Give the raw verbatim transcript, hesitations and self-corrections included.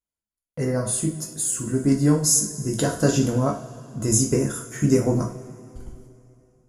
Elle est ensuite sous l'obédience des Carthaginois, des Ibères puis des Romains.